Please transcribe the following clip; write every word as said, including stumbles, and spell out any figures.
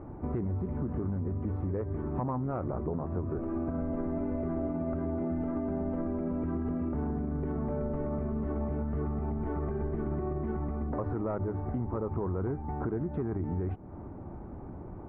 Temizlik kültürünün etkisiyle hamamlarla donatıldı. Asırlardır imparatorları, kraliçeleri iyileştirdi.